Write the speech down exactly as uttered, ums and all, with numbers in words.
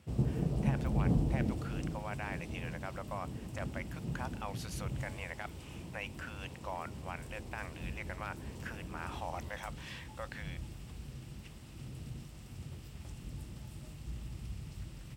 แทบทุกวันแทบทุกคืนก็ว่าได้เลยทีเดียวนะครับแล้วก็จะไปคึกคักเอาสุดๆกันเนี่ยนะครับในคืนก่อนวันเลือกตั้งหรือเรียกกันว่าคืนหมาหอนนะครับก็คือ